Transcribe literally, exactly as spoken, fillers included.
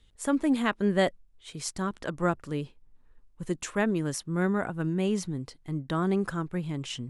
Something happened that... She stopped abruptly, with a tremulous murmur of amazement and dawning comprehension.